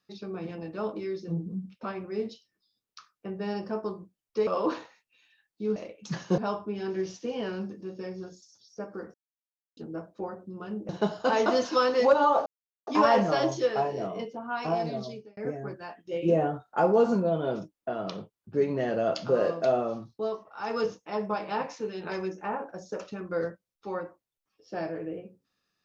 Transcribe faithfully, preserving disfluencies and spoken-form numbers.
from my young adult years in mm-hmm. Pine Ridge. And then a couple days ago, you helped me understand that there's a separate, the fourth Monday. I just wanted, well, you I had know, such a, it's a high I energy know. there yeah. for that day. Yeah, I wasn't going to uh, bring that up, but. Um, um, well, I was, and by accident, I was at a September fourth Saturday.